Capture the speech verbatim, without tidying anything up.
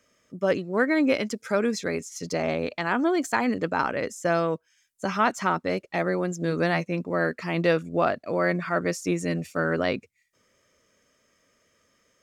But we're going to get into produce rates today, and I'm really excited about it. So it's a hot topic. Everyone's moving. I think we're kind of what, or in harvest season for like